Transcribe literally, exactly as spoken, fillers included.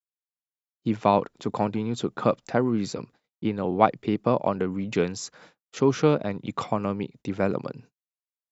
He vowed to continue to curb terrorism in a white paper on the region's social and economic development.